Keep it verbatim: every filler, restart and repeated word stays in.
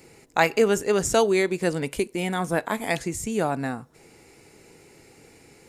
Like, it was it was so weird because when it kicked in, I was like, I can actually see y'all now.